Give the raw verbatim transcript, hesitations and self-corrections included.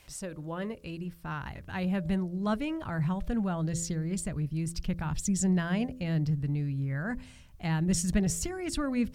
Episode one eighty-five. I have been loving our health and wellness series that we've used to kick off season nine and the new year. And this has been a series where we've